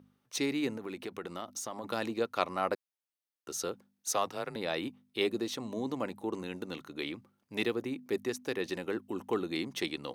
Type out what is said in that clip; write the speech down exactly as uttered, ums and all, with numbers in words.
ചേരി എന്ന് വിളിക്കപ്പെടുന്ന സമകാലിക കർണാടക സദസ്സ് സാധാരണയായി ഏകദേശം മൂന്ന് മണിക്കൂർ നീണ്ടുനിൽക്കുകയും നിരവധി വ്യത്യസ്ത രചനകൾ ഉൾക്കൊള്ളുകയും ചെയ്യുന്നു.